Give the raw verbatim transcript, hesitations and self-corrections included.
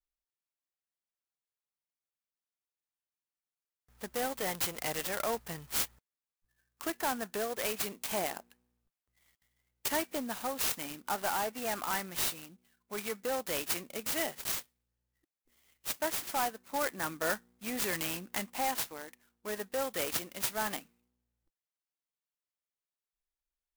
The Build Engine editor opens. Click on the Build Agent tab. Type in the hostname of the I B M iMachine where your build agent exists. Specify the port number, username, and password where the build agent is running.